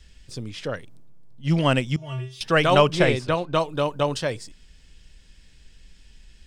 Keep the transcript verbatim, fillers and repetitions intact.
to me straight. You want it, you want it straight, don't, no chase. Yeah, don't, don't, don't, don't chase it.